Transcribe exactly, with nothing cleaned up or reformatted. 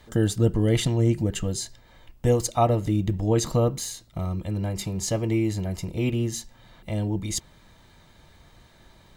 Workers' Liberation League, which was built out of the Du Bois clubs um, in the nineteen seventies and nineteen eighties, and will be